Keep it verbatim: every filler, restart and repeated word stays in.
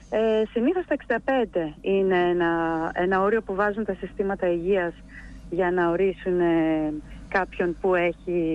Ε, συνήθως τα εξήντα πέντε είναι ένα, ένα όριο που βάζουν τα συστήματα υγείας για να ορίσουν ε, κάποιον που έχει